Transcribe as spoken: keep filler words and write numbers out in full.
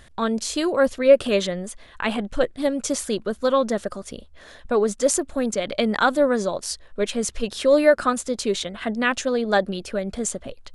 On two or three occasions, I had put him to sleep with little difficulty, but was disappointed in other results which his peculiar constitution had naturally led me to anticipate.